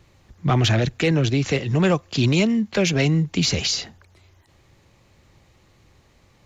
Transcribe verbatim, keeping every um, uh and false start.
Vamos a ver qué nos dice el número quinientos veintiséis.